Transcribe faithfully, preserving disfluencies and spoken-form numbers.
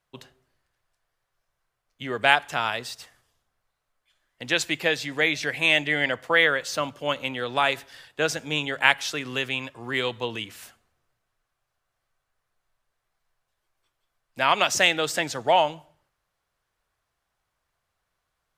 you were baptized. And just because you raise your hand during a prayer at some point in your life doesn't mean you're actually living real belief. Now, I'm not saying those things are wrong.